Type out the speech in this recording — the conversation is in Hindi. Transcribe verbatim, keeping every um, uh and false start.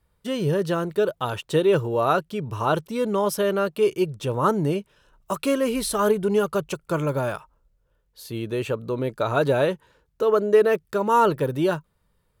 मुझे यह जानकर आश्चर्य हुआ कि भारतीय नौसेना के एक जवान ने अकेले ही सारी दुनिया का चक्कर लगाया। सीधे शब्दों में कहा जाए तो बंदे ने कमाल कर दिया!